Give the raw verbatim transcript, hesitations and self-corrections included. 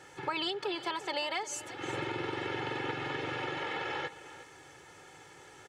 Marlene, can you tell us the latest?